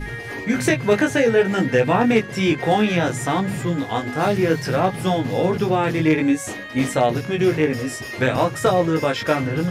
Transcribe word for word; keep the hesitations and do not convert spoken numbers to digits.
Yüksek vaka sayılarının devam ettiği Konya, Samsun, Antalya, Trabzon, Ordu valilerimiz, il sağlık müdürlerimiz ve halk sağlığı başkanlarının